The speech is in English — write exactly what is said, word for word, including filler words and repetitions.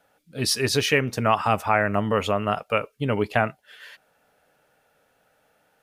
it's it's a shame to not have higher numbers on that, but you know we can't